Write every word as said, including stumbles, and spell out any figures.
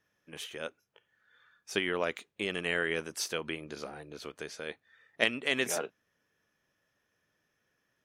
finished yet. So you're like in an area that's still being designed, is what they say. And and it's it.